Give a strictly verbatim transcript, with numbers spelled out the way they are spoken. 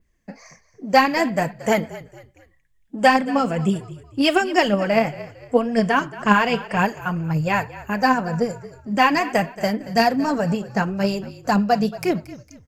தனதத்தன், தர்மவதி இவங்களோட பொண்ணுதான் காரைக்கால் அம்மையார். அதாவது தனதத்தன் தர்மவதி தம்மை தம்பதிக்கு